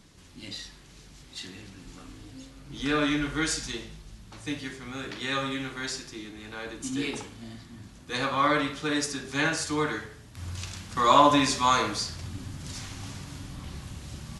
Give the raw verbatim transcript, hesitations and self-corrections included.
Yes. Yale University. I think you're familiar. Yale University in the United States. Yes. They have already placed advanced order for all these volumes.